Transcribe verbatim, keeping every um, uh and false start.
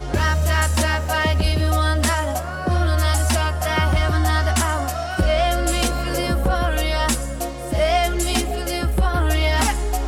Rap, tap, tap, I give you one dollar. Put another shot, I have another hour. Stay with me, feel the euphoria. Stay with me, feel the euphoria.